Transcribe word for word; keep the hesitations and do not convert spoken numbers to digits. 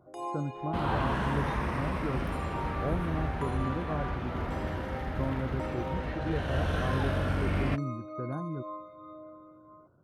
danışman adı altında çıkılan gördük. Olmayan sorunları var gibi. Sonra da çocuk şuraya kadar ailesinin yükselen yok.